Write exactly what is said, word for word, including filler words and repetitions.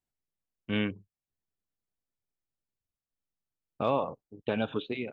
امم اه، تنافسيه.